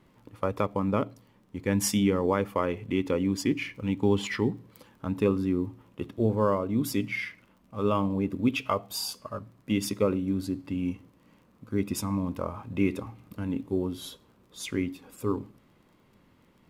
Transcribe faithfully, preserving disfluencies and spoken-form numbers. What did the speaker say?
If I tap on that, you can see your Wi-Fi data usage, and it goes through and tells you the overall usage along with which apps are basically using the greatest amount of data, and it goes straight through.